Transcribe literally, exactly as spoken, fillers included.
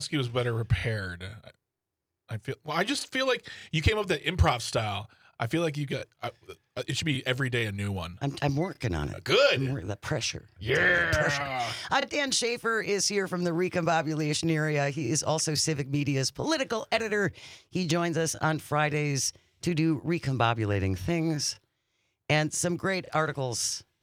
was better prepared. I feel. Well, I just feel like you came up with that improv style. I feel like you got. Uh, it should be every day a new one. I'm, I'm working on it. Good. I'm working, the pressure. Yeah. The pressure. Uh, Dan Schaefer is here from the Recombobulation area. He is also Civic Media's political editor. He joins us on Fridays to do recombobulating things and some great articles